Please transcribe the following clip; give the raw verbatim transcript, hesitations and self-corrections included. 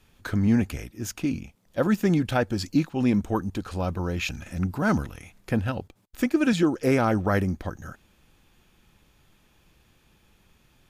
Communicate is key. Everything you type is equally important to collaboration, and Grammarly can help. Think of it as your A I writing partner.